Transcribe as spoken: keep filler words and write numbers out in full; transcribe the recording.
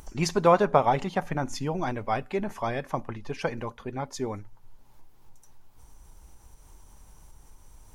Dies bedeutet bei reichlicher Finanzierung eine weitgehende Freiheit von politischer Indoktrination.